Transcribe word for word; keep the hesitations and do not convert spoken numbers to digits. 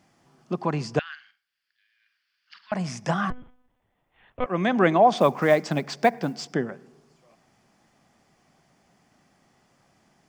Look what he's done. Look what he's done. But remembering also creates an expectant spirit.